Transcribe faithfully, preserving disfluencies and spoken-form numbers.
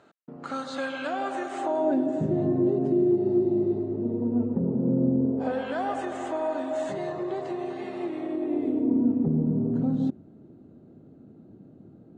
Cause I love you for infinity. I love you for infinity. Cause